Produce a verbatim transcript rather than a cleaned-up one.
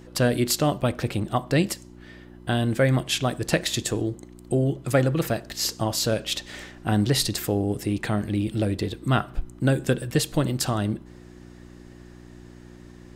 So you'd start by clicking Update, and very much like the texture tool, all available effects are searched and listed for the currently loaded map. Note that at this point in time,